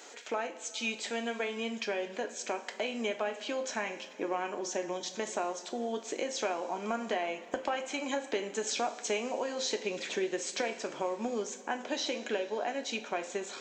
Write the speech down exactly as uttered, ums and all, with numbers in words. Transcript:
Flights due to an Iranian drone that struck a nearby fuel tank. Iran also launched missiles towards Israel on Monday. The fighting has been disrupting oil shipping through the Strait of Hormuz and pushing global energy prices